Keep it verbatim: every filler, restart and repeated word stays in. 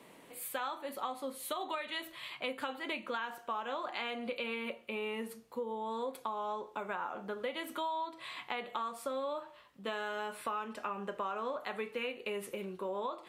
Itself is also so gorgeous. It comes in a glass bottle and it is gold all around. The lid is gold and also the font on the bottle, everything is in gold.